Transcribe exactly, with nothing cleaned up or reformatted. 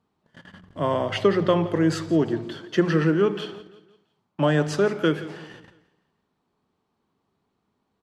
Что же там происходит? Чем же живет моя церковь?